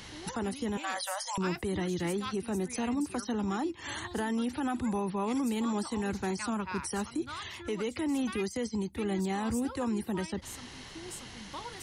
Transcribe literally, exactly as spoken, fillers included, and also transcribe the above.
Fanafiana Montpera iray efa miatsara moa ny fahasalamany raha ny fanampim-baovao no meny Monseigneur Vincent Rakotsafy, évêque ny diocèse ny Tolaniaro teo amin'ny fandraisam